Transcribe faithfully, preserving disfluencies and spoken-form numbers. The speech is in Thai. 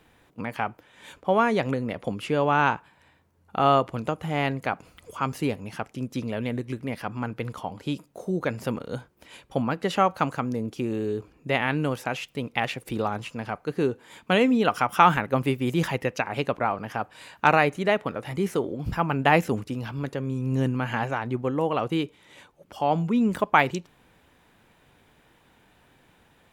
นะครับเพราะว่าอย่างนึงเนี่ยผมเชื่อว่าเอ่อผลตอบแทนกับความเสี่ยงเนี่ยครับจริงๆแล้วเนี่ยลึกๆเนี่ยครับมันเป็นของที่คู่กันเสมอผมมักจะชอบคำคำหนึ่งคือ there are no such thing as a free lunch นะครับก็คือมันไม่มีหรอกครับข้าวอาหารกลางฟรีๆที่ใครจะจ่ายให้กับเรานะครับอะไรที่ได้ผลตอบแทนที่สูงถ้ามันได้สูงจริงครับมันจะมีเงินมหาศาลอยู่บนโลกเราที่พร้อมวิ่งเข้าไปที่